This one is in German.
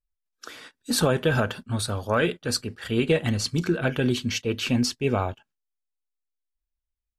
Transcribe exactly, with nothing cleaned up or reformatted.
Bis heute hat Nozeroy das Gepräge eines mittelalterlichen Städtchens bewahrt.